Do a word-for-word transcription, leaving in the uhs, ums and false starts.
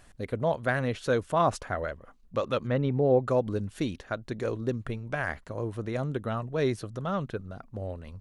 They could not vanish so fast, however, but that many more goblin feet had to go limping back over the underground ways of the mountain that morning,